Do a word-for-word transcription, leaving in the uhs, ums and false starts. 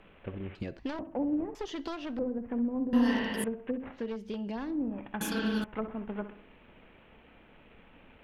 в них нет. Ну, у меня, слушай, тоже было как-то много историй с деньгами, особенно в прошлом позапрошлом